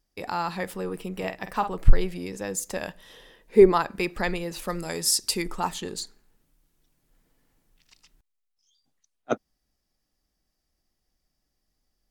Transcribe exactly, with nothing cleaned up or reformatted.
Uh, hopefully we can get a couple of previews as to who might be premiers from those two clashes.